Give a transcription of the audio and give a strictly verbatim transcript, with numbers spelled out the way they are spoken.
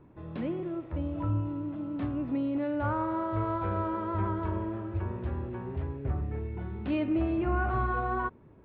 Little things mean a lot. Give me your